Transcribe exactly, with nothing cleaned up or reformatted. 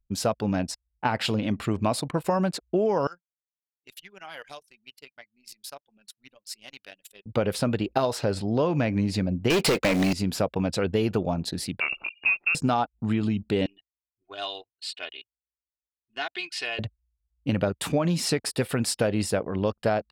supplements actually improve muscle performance. Or if you and I are healthy, we take magnesium supplements, we don't see any benefit. But if somebody else has low magnesium and they take magnesium supplements, are they the ones who see benefit? It's not really been well studied. That being said, in about twenty-six different studies that were looked at,